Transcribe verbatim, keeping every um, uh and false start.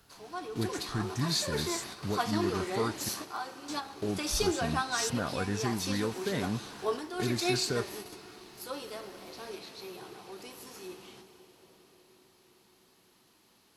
which produces what you would refer to old person smell. It is a real thing. It is just a